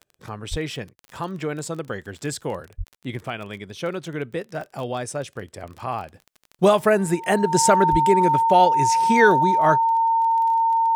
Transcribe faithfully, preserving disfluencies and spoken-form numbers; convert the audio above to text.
conversation. Come join us on the Breakers Discord. You can find a link in the show notes or go to bit.ly slash breakdownpod. Well, friends, the end of the summer, the beginning of the fall is here. We are